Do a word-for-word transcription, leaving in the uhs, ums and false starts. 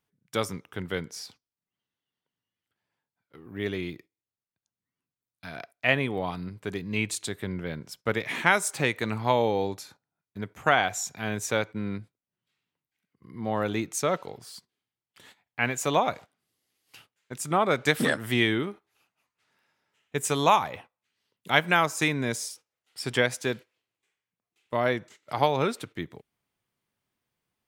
doesn't convince really uh, anyone that it needs to convince, but it has taken hold in the press and in certain more elite circles. And it's a lie. It's not a different yeah. view. It's a lie. I've now seen this suggested by a whole host of people.